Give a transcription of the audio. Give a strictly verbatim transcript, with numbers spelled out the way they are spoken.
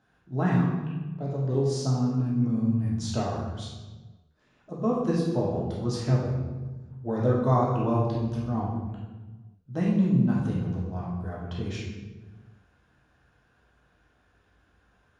lammed by the little sun and moon and stars. Above this vault was heaven, where their God dwelt enthroned. They knew nothing of the law of gravitation.